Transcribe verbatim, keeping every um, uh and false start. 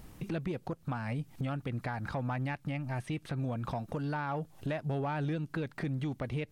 ระเบียบกฎหมายย้อนเป็นการเข้ามายัดแย้งอาชีพสงวนของคนลาวและบ่ว่าเรื่องเกิดขึ้นอยู่ประเทศ